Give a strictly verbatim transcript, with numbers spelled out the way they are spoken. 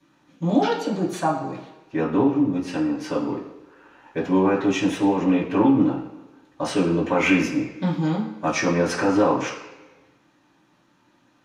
Можете быть собой? Я должен быть самим собой. Это бывает очень сложно и трудно, особенно по жизни, угу. О чем я сказал.